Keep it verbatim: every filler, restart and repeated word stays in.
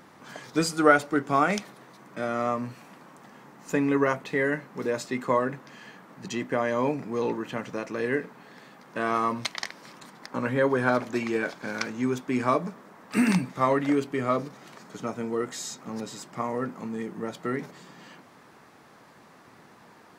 This is the Raspberry Pi, um, thinly wrapped here with the S D card. The G P I O, we'll return to that later. Um, under here we have the uh, uh, U S B hub, powered U S B hub, because nothing works unless it's powered on the Raspberry.